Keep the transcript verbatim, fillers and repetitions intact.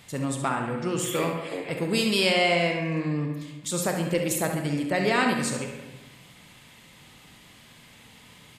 se non sbaglio, giusto? Ecco, quindi è, mh, sono stati intervistati degli italiani che sono